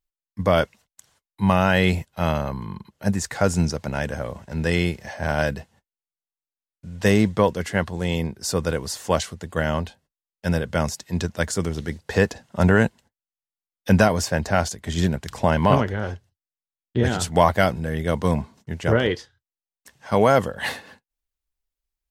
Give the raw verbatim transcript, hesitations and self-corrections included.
but my, um, I had these cousins up in Idaho, and they had, they built their trampoline so that it was flush with the ground and that it bounced into, like, so there was a big pit under it. And that was fantastic because you didn't have to climb up. Oh my God. Yeah. Like, just walk out and there you go. Boom. You're jumping. Right. However,